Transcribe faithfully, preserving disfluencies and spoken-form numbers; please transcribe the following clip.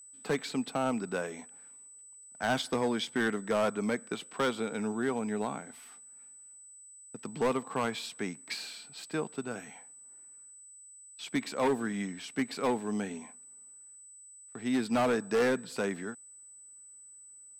Take some time today. Ask the Holy Spirit of God to make this present and real in your life. That the blood of Christ speaks still today. Speaks over you, speaks over me. For he is not a dead Savior.